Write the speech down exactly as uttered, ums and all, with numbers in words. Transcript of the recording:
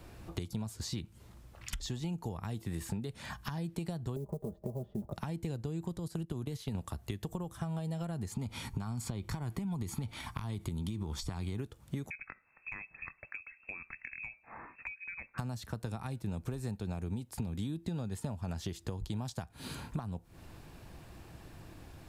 できますし、主人公は相手ですんで、相手がどういうことをしてほしいのか、相手がどういうことをすると嬉しいのかっていうところを考えながらですね、何歳からでもですね、相手にギブをしてあげるということ。話し方が相手のプレゼントになるみっつの理由っていうのをですね、お話ししておきました。まあ、あの、